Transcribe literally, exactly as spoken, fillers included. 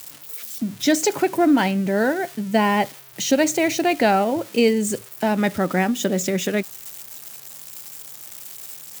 Just a quick reminder that Should I Stay or Should I Go is uh, my program, Should I Stay or Should I